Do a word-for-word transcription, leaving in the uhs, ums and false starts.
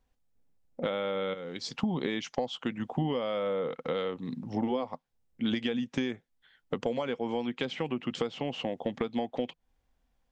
Euh, c'est tout. Et je pense que du coup, euh, euh, vouloir l'égalité, pour moi, les revendications de toute façon sont complètement contre